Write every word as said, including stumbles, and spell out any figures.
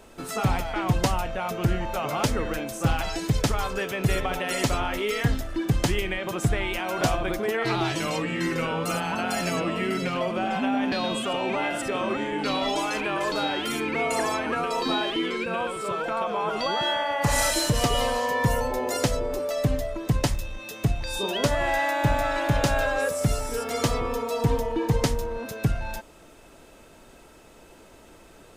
Side, found wide down beneath the hunger inside. Try living day by day by year, being able to stay out of the clear. I know you know that, I know you know that, I know, so let's go. You know I know that, you know I know that, you know, so come on, let's go. So let's go.